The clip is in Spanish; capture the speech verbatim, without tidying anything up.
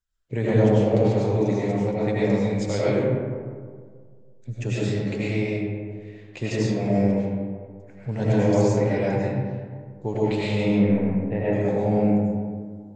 Pero digamos, entonces vos dirías, no dirías necesario. Yo siento que, que es como una ayuda bastante grande porque te ayuda con